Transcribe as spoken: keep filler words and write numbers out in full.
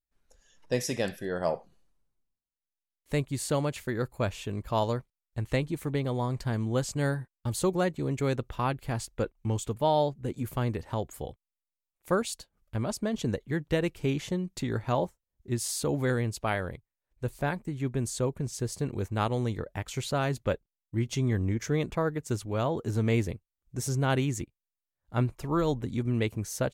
Thanks again for your help. Thank you so much for your question, caller. And thank you for being a longtime listener. I'm so glad you enjoy the podcast, but most of all, that you find it helpful. First, I must mention that your dedication to your health is so very inspiring. The fact that you've been so consistent with not only your exercise, but reaching your nutrient targets as well is amazing. This is not easy. I'm thrilled that you've been making such